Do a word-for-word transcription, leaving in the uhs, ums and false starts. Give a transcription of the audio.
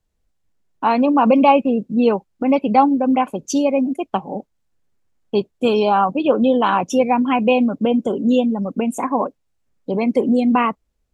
Ờ, nhưng mà bên đây thì nhiều, bên đây thì đông, đâm ra phải chia ra những cái tổ. Thì thì ờ, ví dụ như là chia ra hai bên, một bên tự nhiên là một bên xã hội. Thì bên tự nhiên ba